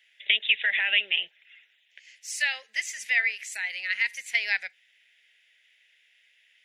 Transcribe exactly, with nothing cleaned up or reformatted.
Thank you for having me. So, this is very exciting. I have to tell you, I have a